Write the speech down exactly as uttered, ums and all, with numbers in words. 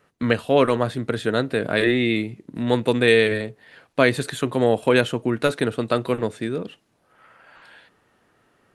mejor o más impresionante. Hay un montón de países que son como joyas ocultas que no son tan conocidos.